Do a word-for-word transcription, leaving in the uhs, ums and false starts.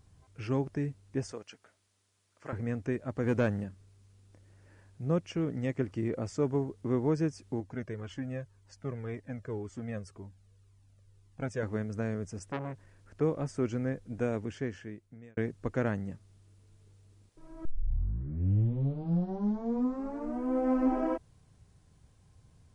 Жоўты пясочак. Фрагменты апавядання. Ноччу некалькі асобаў вывозяць у крытай машыне з турмы эн ка ў Суменску. Працягваем знаёміцца з тымі, хто асуджаны да вышэйшай меры пакарання.